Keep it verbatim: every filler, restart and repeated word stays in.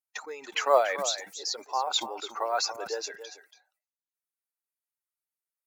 Between the tribes, it's impossible to cross the desert.